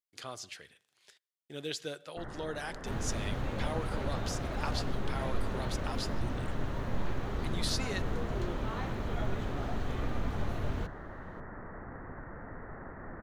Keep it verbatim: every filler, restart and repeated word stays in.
concentrated. You know, there's the, the old Lord Acton saying, power corrupts, and absolute power corrupts absolutely. And you see it.